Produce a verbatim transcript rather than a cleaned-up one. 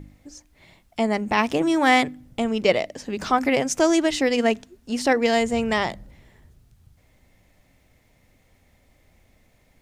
And then back in we went, and we did it. So we conquered it, and slowly but surely, like, you start realizing that